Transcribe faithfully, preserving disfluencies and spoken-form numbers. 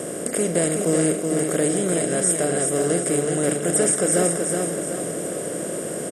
Такий день, коли в Україні настане великий мир. Про це сказав